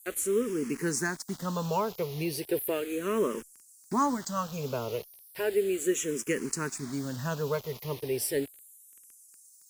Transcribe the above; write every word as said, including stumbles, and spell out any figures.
Absolutely, because that's become a mark of Music of Foggy Hollow. While we're talking about it, how do musicians get in touch with you, and how do record companies send